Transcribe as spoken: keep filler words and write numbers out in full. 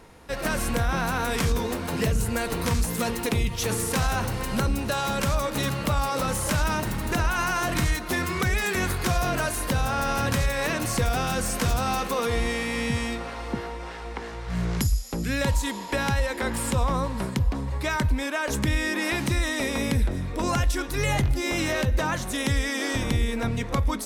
Это знаю, для знакомства три часа, нам дороги полоса, дарит, и мы легко расстанемся с тобой. Для тебя я как сон, как мираж впереди, плачут летние дожди, нам не по пути.